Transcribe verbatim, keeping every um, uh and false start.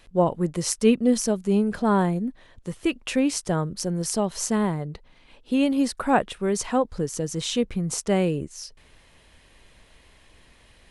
What with the steepness of the incline, the thick tree stumps and the soft sand, he and his crutch were as helpless as a ship in stays.